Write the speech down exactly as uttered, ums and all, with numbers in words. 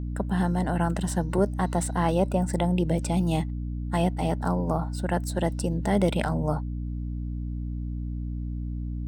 kepahaman orang tersebut atas ayat yang sedang dibacanya, ayat-ayat Allah, surat-surat cinta dari Allah.